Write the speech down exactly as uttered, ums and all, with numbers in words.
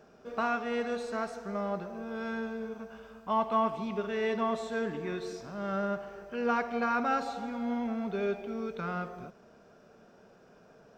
Paré de sa splendeur, entend vibrer dans ce lieu saint l'acclamation de tout un peuple.